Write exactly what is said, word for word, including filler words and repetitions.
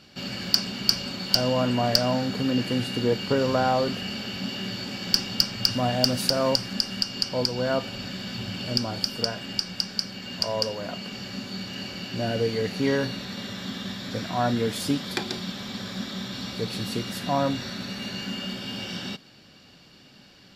I want my own communications to get pretty loud, my M S L all the way up, and my thread all the way up. Now that you're here, you can arm your seat. Ejection seat is armed.